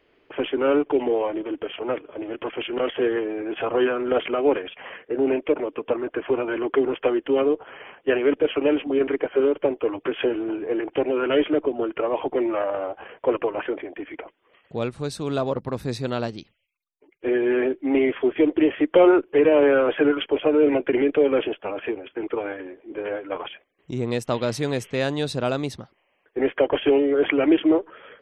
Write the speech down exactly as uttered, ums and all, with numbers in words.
profesional como a nivel personal. A nivel profesional se desarrollan las labores en un entorno totalmente fuera de lo que uno está habituado, y a nivel personal es muy enriquecedor tanto lo que es el, el entorno de la isla como el trabajo con la, con la población científica. ¿Cuál fue su labor profesional allí? Eh, mi función principal era ser el responsable del mantenimiento de las instalaciones dentro de, de la base. ¿Y en esta ocasión, este año, será la misma? En esta ocasión es la misma,